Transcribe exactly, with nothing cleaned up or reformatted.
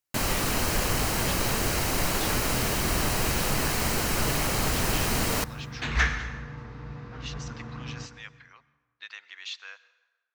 İşte statik projesini yapıyor. Dediğim gibi işte